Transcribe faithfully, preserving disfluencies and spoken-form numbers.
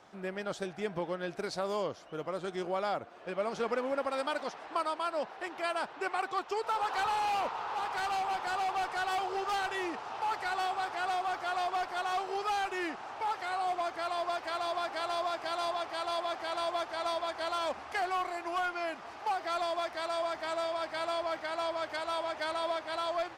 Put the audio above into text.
De menos el tiempo con el tres a dos, pero para eso hay que igualar. El balón se lo pone muy buena para De Marcos, mano a mano, encara, De Marcos, chuta, Bacalao, Bacalao, Bacalao, Bacalao, Gudani, Bacalao, Bacalao, Bacalao, Bacalao, Gudani, Bacalao, Bacalao, Bacalao, Bacalao, Bacalao, Bacalao, Bacalao, Bacalao, Bacalao, que lo renueven, Bacalao, Bacalao, Bacalao, Bacalao, Bacalao, Bacalao, Bacalao, Bacalao, Bacalao,